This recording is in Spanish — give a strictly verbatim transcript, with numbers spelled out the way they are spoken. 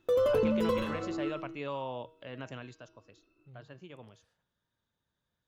Aquel que no quiere unirse se ha ido al Partido eh, Nacionalista Escocés. Tan sencillo como eso.